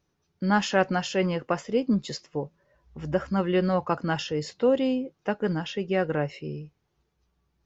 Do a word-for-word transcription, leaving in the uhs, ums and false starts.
Наше отношение к посредничеству вдохновлено как нашей историей, так и нашей географией.